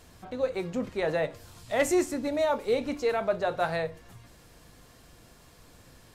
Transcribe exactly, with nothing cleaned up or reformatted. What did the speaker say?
Party को एकजुट किया जाए। ऐसी स्थिति में अब एक ही चेहरा बच जाता है।